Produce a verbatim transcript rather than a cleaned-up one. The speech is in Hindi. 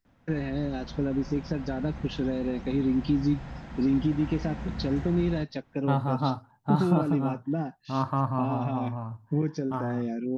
रहे हैं आजकल, अभी से एक साथ ज्यादा खुश रह रहे हैं, कहीं रिंकी जी, रिंकी दी के साथ कुछ चल तो नहीं रहा है चक्कर हाँ हाँ वक्कर हाँ हाँ वो हाँ वाली हाँ बात ना। हाँ हाँ हाँ हाँ हाँ हाँ हाँ हाँ वो हाँ चलता है हाँ यार।